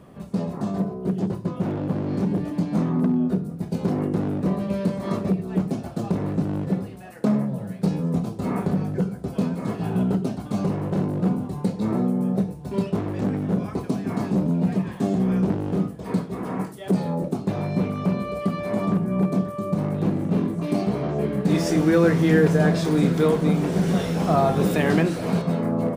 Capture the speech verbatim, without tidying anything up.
Wheeler here is actually building uh, the theremin.